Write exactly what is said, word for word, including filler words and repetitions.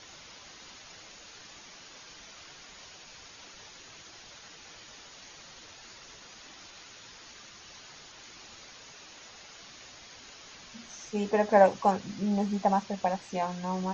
Sí, pero claro, con, necesita más preparación, ¿no? Más